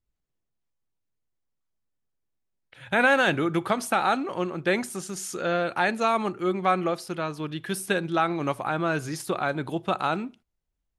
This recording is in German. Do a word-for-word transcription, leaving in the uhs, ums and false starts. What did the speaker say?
Nein, nein, nein, du, du kommst da an und, und denkst, es ist äh, einsam und irgendwann läufst du da so die Küste entlang und auf einmal siehst du eine Gruppe an